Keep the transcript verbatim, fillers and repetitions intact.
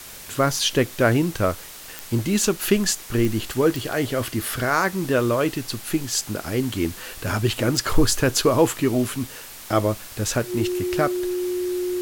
Was steckt dahinter? In dieser Pfingstpredigt wollte ich eigentlich auf die Fragen der Leute zu Pfingsten eingehen. Da habe ich ganz groß dazu aufgerufen, aber das hat nicht geklappt.